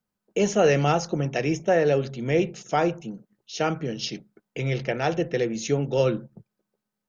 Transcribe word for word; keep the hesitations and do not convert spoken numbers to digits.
Es además comentarista de la Ultimate Fighting Championship en el canal de televisión Gol.